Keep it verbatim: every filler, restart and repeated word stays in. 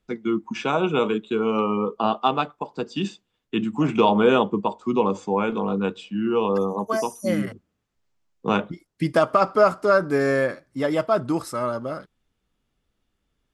sac de couchage avec euh, un hamac portatif. Et du coup, je dormais un peu partout dans la forêt, dans la nature, euh, un peu partout. Ouais. Ouais. Puis t'as pas peur, toi, de... Il n'y a, y a pas d'ours hein, là-bas?